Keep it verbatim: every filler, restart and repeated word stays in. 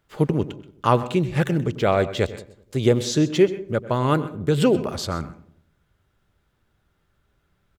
پھُٹمُت اوٕ کِنۍ ہٮ۪کہٕ نہٕ بہٕ چاے چٮ۪تھ تہٕ ییٚمہِ سۭتۍ چھِ مےٚ پان بے زوٗ باسان۔